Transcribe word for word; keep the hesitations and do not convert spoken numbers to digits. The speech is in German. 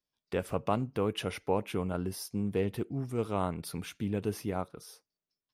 Der Verband Deutscher Sportjournalisten wählte Uwe Rahn zum Spieler des Jahres.